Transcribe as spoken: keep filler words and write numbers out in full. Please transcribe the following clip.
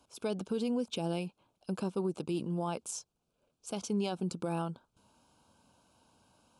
Spread the pudding with jelly and cover with the beaten whites. Set in the oven to brown.